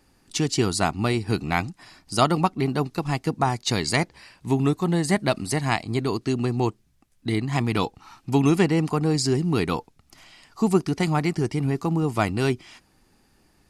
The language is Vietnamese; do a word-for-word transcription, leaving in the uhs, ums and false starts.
Trưa chiều giảm mây hửng nắng, gió đông bắc đến đông cấp hai, cấp ba, trời rét, vùng núi có nơi rét đậm rét hại, nhiệt độ từ mười một đến hai mươi độ, vùng núi về đêm có nơi dưới mười độ. Khu vực từ Thanh Hóa đến Thừa Thiên Huế có mưa vài nơi,